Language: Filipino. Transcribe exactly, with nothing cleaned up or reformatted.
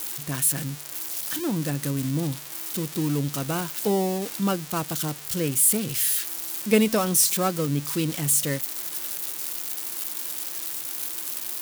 Dasan, anong gagawin mo? Tutulong ka ba o magpapaka-play safe? Ganito ang struggle ni Queen Esther.